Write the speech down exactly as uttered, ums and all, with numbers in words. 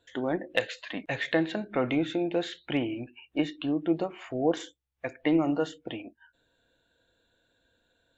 two and x three. Extension producing the spring is due to the force acting on the spring.